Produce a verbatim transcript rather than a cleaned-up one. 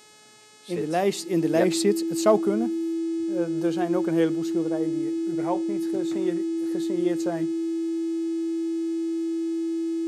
in de lijst, in de lijst ja. zit. Het zou kunnen. Uh, er zijn ook een heleboel schilderijen die überhaupt niet gesigneerd zijn.